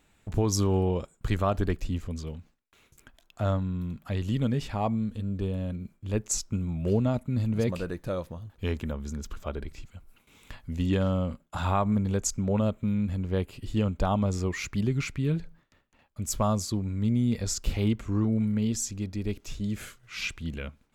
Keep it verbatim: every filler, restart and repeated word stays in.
Apropos so Privatdetektiv und so. Ähm, Eileen und ich haben in den letzten Monaten hinweg... Muss mal Detektiv aufmachen. Ja, genau, wir sind jetzt Privatdetektive. Wir haben in den letzten Monaten hinweg hier und da mal so Spiele gespielt. Und zwar so Mini-Escape-Room-mäßige Detektivspiele.